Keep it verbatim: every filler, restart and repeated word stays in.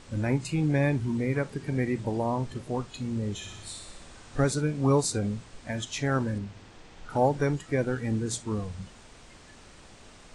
The nineteen men who made up the committee belonged to fourteen nations. President Wilson, as chairman, called them together in this room.